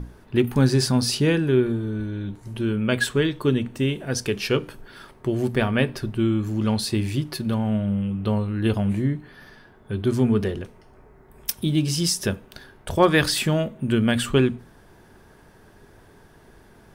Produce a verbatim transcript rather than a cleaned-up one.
les points essentiels de Maxwell connectés à SketchUp pour vous permettre de vous lancer vite dans, dans les rendus de vos modèles. Il existe trois versions de Maxwell